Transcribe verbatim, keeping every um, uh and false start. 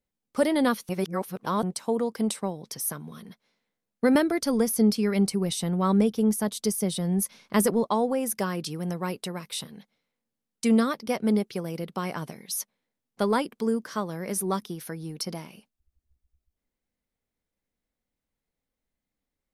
Put in enough that you're on total control to someone. Remember to listen to your intuition while making such decisions, as it will always guide you in the right direction. Do not get manipulated by others. The light blue color is lucky for you today.